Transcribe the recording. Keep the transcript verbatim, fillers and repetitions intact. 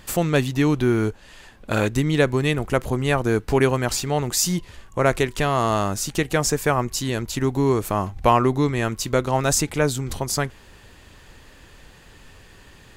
fond de ma vidéo de euh, des mille abonnés, donc la première de, pour les remerciements. Donc si voilà quelqu'un euh, si quelqu'un sait faire un petit un petit logo, enfin pas un logo mais un petit background assez classe Zoom trente-cinq.